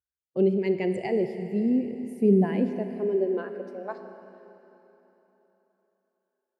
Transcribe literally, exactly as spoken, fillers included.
Und ich meine ganz ehrlich, wie viel leichter kann man denn Marketing machen?